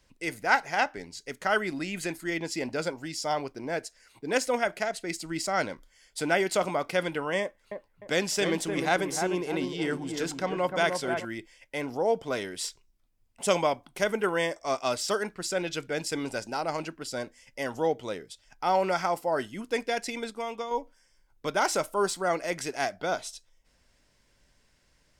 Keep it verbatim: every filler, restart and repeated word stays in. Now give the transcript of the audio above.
If that happens, if Kyrie leaves in free agency and doesn't re-sign with the Nets, the Nets don't have cap space to re-sign him. So now you're talking about Kevin Durant, Ben Simmons, who we haven't seen in a year, who's just coming off back surgery, and role players. I'm talking about Kevin Durant, a, a certain percentage of Ben Simmons that's not one hundred percent, and role players. I don't know how far you think that team is going to go, but that's a first-round exit at best.